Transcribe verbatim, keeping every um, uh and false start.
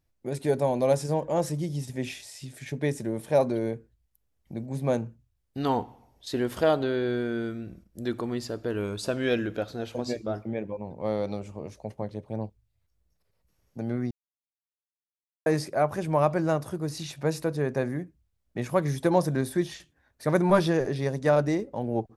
Parce que, attends, dans la saison un, c'est qui qui s'est fait, ch- s'est fait choper? C'est le frère de, de Guzman. Non, c'est le frère de, de comment il s'appelle? euh, Samuel, le personnage Samuel, oui, principal. Samuel, pardon. Ouais, ouais, non, je, je confonds avec les prénoms. Non, mais oui. Est-ce- Après, je me rappelle d'un truc aussi, je sais pas si toi tu as vu, mais je crois que justement, c'est le Switch. Parce qu'en fait, moi, j'ai j'ai regardé, en gros.